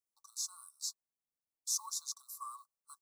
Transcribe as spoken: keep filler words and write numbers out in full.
concerns. Sources confirm her